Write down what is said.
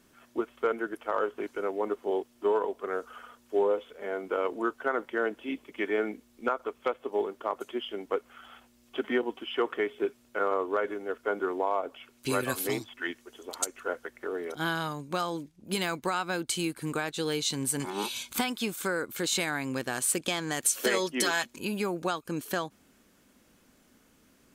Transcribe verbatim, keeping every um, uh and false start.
with Fender guitars. They've been a wonderful door opener for us, and uh, we're kind of guaranteed to get in, not the festival in competition, but to be able to showcase it uh, right in their Fender Lodge, Beautiful. right on Main Street, which is a high-traffic area. Oh, well, you know, bravo to you. Congratulations. And mm-hmm. thank you for, for sharing with us. Again, that's Phil. Thank you. Dot, you're welcome, Phil.